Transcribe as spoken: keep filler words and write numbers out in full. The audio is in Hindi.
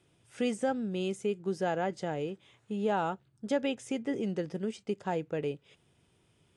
प्रिज्म में से गुजारा जाए या जब एक सिद्ध इंद्रधनुष दिखाई पड़े।